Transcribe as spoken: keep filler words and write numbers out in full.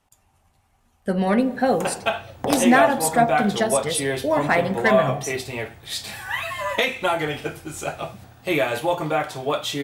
The Morning Post is hey not guys, obstructing justice or hiding criminals. Tasting a... I'm not going to get this out. Hey guys, welcome back to What Cheers.